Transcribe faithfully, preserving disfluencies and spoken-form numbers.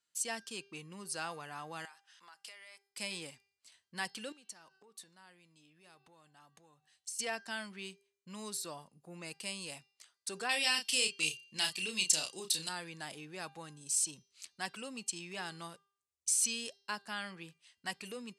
si aka ekpe n'ụzọ awara awara Makere Kenye na kilomita otu narị na iri abụọ na abụọ si aka nri n'ụzọ Gume Kenye tụgharịa aka ekpe na kilomita otu narị na iri abụọ na isii na kilomita iri anọ si aka nri na kilomita